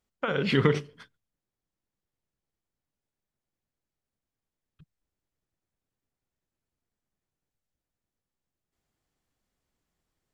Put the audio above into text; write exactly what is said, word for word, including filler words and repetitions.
جول.